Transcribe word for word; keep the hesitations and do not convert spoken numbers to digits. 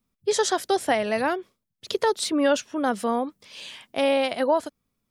Ίσως αυτό θα έλεγα. Κοιτάω τις σημειώσεις που να δω. Ε, εγώ θα